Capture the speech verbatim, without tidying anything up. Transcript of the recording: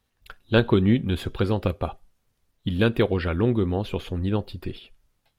L'inconnu ne se présenta pas. Il l'interrogea longuement sur son identité.